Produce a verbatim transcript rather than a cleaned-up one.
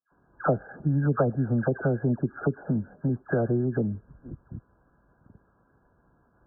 Das Fiese bei diesem Wetter sind die Pfützen, nicht der Regen.